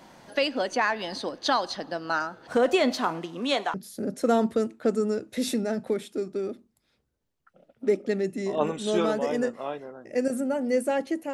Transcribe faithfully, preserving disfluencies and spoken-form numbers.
非核家园所造成的吗？核电厂里面的 Trump'ın kadını peşinden koşturduğu beklemediği normalde en, aynen, aynen. en azından nezaketen